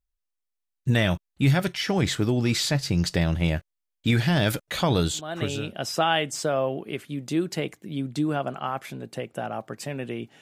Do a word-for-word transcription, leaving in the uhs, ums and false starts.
Now, you have a choice with all these settings down here. You have colors money aside, so if you do take, you do have an option to take that opportunity